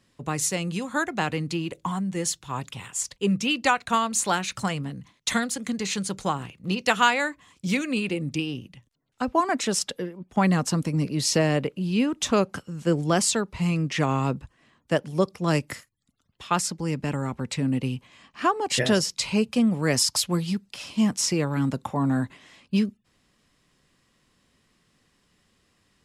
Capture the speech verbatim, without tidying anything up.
by saying you heard about Indeed on this podcast. Indeed.com slash Clayman. Terms and conditions apply. Need to hire? You need Indeed. I want to just point out something that you said. You took the lesser paying job that looked like possibly a better opportunity. How much yes. does taking risks where you can't see around the corner, you